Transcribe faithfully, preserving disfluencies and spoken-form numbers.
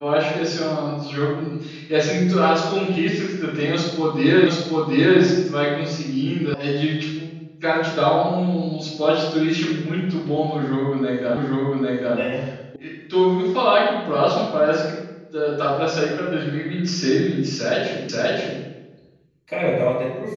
Eu acho que esse é um dos jogos. E assim, tu- as conquistas que tu tem, os poderes, os poderes que tu vai conseguindo, é de tipo, cara, te dá um, uns plot twist muito bom no jogo, né, cara? No jogo, né, cara? É. E tu ouviu falar que o próximo parece que tá tá pra sair pra dois mil e vinte e seis, vinte e sete, vinte e sete? Cara, eu tava até por